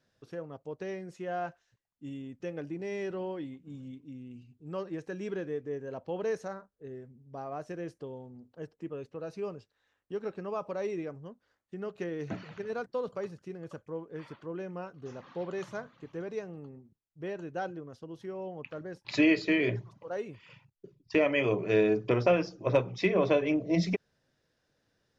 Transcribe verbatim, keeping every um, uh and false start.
sea una potencia y tenga el dinero y, y, y, no, y esté libre de, de, de la pobreza, eh, va, va a hacer esto, este tipo de exploraciones. Yo creo que no va por ahí, digamos, ¿no? Sino que en general todos los países tienen ese, pro, ese problema de la pobreza que deberían ver de darle una solución o tal vez sí, sí. por ahí. Sí, amigo, eh, pero sabes, o sea, sí, o sea, ni, ni siquiera